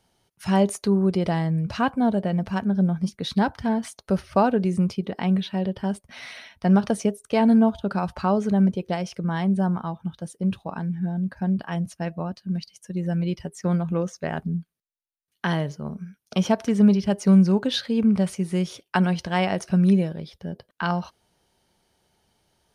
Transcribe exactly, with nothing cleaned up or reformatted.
Falls du dir deinen Partner oder deine Partnerin noch nicht geschnappt hast, bevor du diesen Titel eingeschaltet hast, dann mach das jetzt gerne noch, drücke auf Pause, damit ihr gleich gemeinsam auch noch das Intro anhören könnt. Ein, zwei Worte möchte ich zu dieser Meditation noch loswerden. Also, ich habe diese Meditation so geschrieben, dass sie sich an euch drei als Familie richtet. Auch